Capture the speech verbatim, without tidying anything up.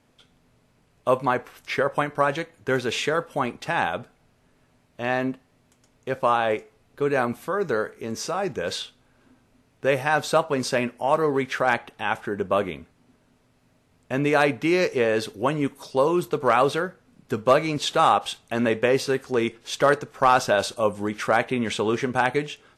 of my SharePoint project, there's a SharePoint tab, and if I go down further inside this, they have something saying auto retract after debugging. And the idea is when you close the browser, debugging stops and they basically start the process of retracting your solution package